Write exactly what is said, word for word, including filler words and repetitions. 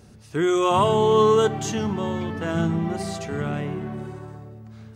Through all the tumult and the strife,